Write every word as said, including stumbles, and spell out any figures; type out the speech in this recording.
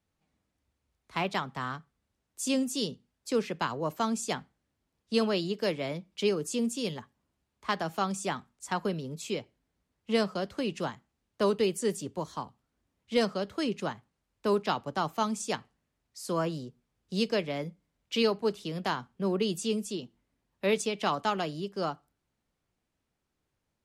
台长答：精进就是把握方向，因为一个人只有精进了，他的方向才会明确。任何退转都对自己不好，任何退转都找不到方向。所以一个人只有不停地努力精进，而且找到了一个